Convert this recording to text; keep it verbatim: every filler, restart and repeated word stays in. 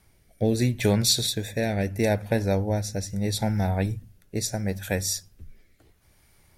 Rosie Jones se fait arrêter après avoir assassiné son mari et sa maîtresse.